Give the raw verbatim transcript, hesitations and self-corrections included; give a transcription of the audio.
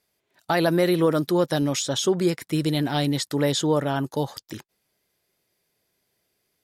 Aila Meriluodon tuotannossa subjektiivinen aines tulee suoraan kohti.